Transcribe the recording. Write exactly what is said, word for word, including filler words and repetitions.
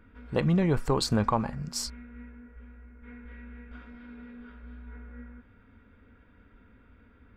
Let me know your thoughts in the comments.